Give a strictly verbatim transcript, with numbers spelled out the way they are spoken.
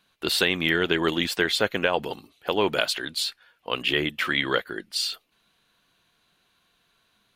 The same year they released their second album, "Hello Bastards", on Jade Tree Records.